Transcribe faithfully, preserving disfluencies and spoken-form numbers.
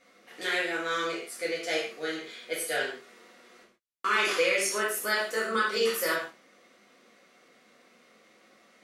Not even how long it's going to take when it's done. Alright, there's what's left of my pizza.